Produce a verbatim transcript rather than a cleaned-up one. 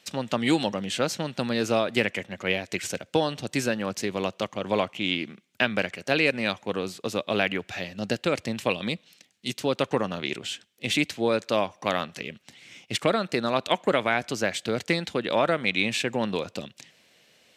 Azt mondtam, jó magam is azt mondtam, hogy ez a gyerekeknek a játékszere pont, ha tizennyolc év alatt akar valaki embereket elérni, akkor az, az a legjobb hely. Na de történt valami, itt volt a koronavírus, és itt volt a karantén. És karantén alatt akkora változás történt, hogy arra még én se gondoltam.